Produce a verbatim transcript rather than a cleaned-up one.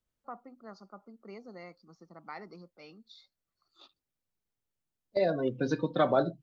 própria, na sua própria empresa, né? Que você trabalha de repente. É, na empresa que eu trabalho